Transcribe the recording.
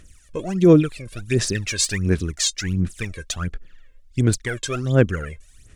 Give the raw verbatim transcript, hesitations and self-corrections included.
But when you're looking for this interesting little extreme thinker type, you must go to a library,